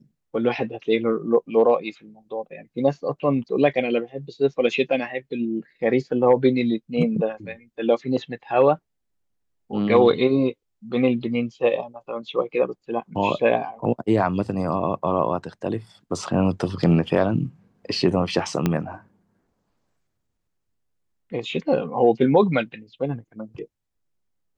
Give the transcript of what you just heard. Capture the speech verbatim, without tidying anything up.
كل واحد هتلاقيه له له- له رأي في الموضوع ده. يعني في ناس اصلا بتقول لك انا لا بحب الصيف ولا شتاء، انا احب الخريف اللي هو بين الاتنين ده، فاهم انت؟ اللي هو فيه نسمة هوا والجو امم. ايه بين البنين، ساقع مثلا شوية كده بس لا مش هو ساقع أوي. هو هي عامة هي آه- آراء هتختلف، بس خلينا نتفق إن فعلا الشتاء مفيش أحسن منها. الشتاء هو في المجمل بالنسبة لي انا كمان كده.